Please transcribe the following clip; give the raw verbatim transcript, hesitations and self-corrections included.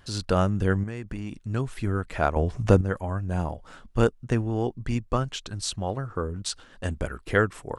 is done, there may be no fewer cattle than there are now, but they will be bunched in smaller herds and better cared for.